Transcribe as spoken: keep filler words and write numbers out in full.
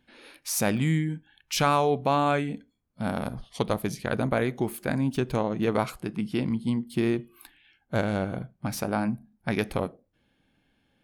سالو، چاو، بای، خداحافظی کردن برای گفتن این که تا یه وقت دیگه. میگیم که مثلا اگه تا